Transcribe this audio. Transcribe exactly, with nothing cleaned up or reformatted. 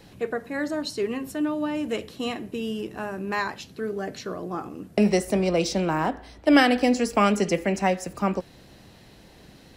It prepares our students in a way that can't be uh, matched through lecture alone. In this simulation lab, the mannequins respond to different types of complications.